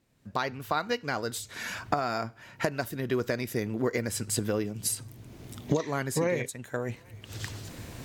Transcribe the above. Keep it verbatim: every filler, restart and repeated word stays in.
Biden finally acknowledged uh, had nothing to do with anything. We're innocent civilians. What line is he right. dancing, Curry?